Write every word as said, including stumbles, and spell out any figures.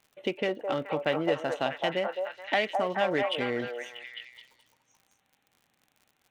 Connecticut en compagnie de sa sœur cadette, Alexandra Richards.